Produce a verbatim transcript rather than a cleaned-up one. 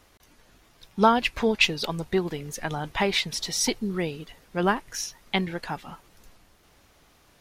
Large porches on the buildings allowed patients to sit and read, relax, and recover.